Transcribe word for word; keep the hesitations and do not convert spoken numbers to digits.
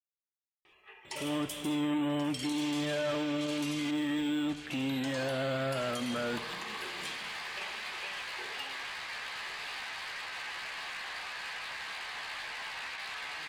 ختم بيوم القيامة